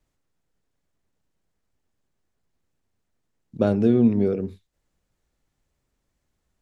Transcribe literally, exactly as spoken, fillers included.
Ben de bilmiyorum.